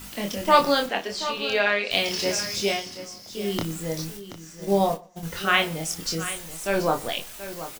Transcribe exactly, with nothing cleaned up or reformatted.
problems at the studio and just gen, just ease and warmth and kindness, which is so lovely. So lovely.